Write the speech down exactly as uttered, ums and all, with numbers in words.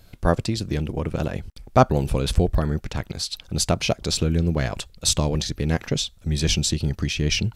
Depravities of the underworld of L A. Babylon follows four primary protagonists: an established actor slowly on the way out, a star wanting to be an actress, a musician seeking appreciation,